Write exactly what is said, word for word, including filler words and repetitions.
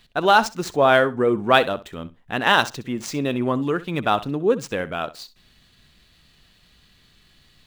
At last the squire rode right up to him, and asked if he had seen anyone lurking about in the woods thereabouts.